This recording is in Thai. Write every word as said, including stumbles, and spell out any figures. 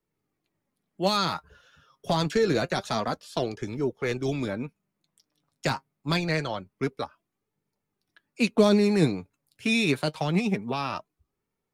ว่าความช่วยเหลือจากสหรัฐส่งถึงยูเครนดูเหมือนจะไม่แน่นอนหรือเปล่าอีกกรณีหนึ่งที่สะท้อนให้เห็นว่า